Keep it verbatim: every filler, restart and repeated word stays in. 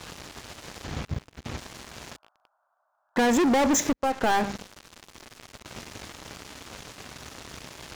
Скажи бабушке пока.